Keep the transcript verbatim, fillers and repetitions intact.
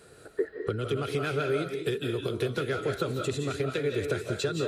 Pues no te imaginas, David, eh, lo contento que has puesto a muchísima gente que te está escuchando.